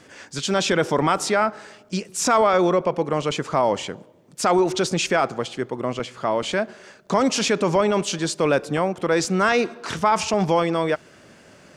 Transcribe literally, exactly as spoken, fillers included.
Zaczyna się reformacja i cała Europa pogrąża się w chaosie. Cały ówczesny świat właściwie pogrąża się w chaosie. Kończy się to wojną trzydziestoletnią, która jest najkrwawszą wojną.